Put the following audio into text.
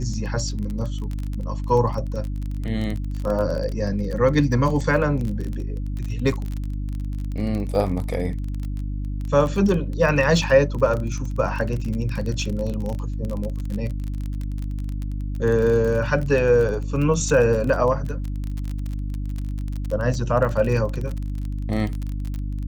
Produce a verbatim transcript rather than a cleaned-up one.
عايز يحسن من نفسه من افكاره حتى. امم فيعني الراجل دماغه فعلا ب- ب- بتهلكه. امم فاهمك. ايه ففضل يعني عايش حياته بقى، بيشوف بقى حاجات يمين حاجات شمال، موقف هنا موقف هناك. أه حد في النص آه، لقى واحدة كان عايز يتعرف عليها وكده. امم